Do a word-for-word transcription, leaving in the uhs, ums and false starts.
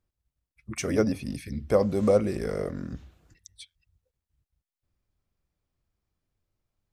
Où tu regardes, il fait, il fait une perte de balle et... euh,